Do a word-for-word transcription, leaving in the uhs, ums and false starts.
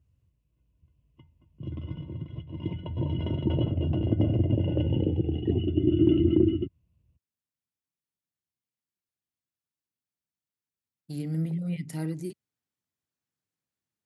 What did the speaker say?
yirmi milyon yeterli değil.